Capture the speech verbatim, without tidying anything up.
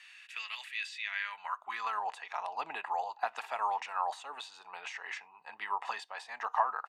Philadelphia C I O Mark Wheeler will take on a limited role at the Federal General Services Administration and be replaced by Sandra Carter.